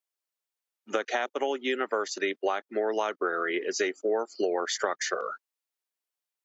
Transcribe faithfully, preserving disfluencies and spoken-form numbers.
The Capital University Blackmore Library is a four-floor structure.